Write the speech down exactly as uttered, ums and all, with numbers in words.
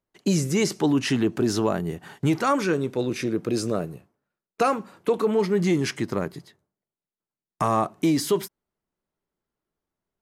И здесь получили призвание. Не там же они получили признание. Там только можно денежки тратить. А, и, собственно,